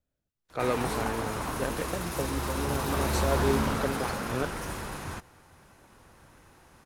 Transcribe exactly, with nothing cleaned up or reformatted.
Kalau misalnya ya kayak tadi, kalau misalnya merasa dirugikan banget,